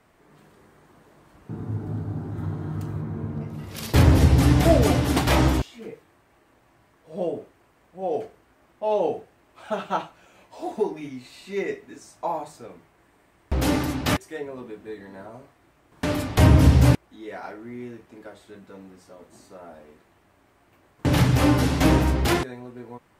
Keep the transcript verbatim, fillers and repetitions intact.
Oh shit! Oh, oh, oh! Haha! Holy shit! This is awesome. It's getting a little bit bigger now. Yeah, I really think I should have done this outside. Getting a little bit more.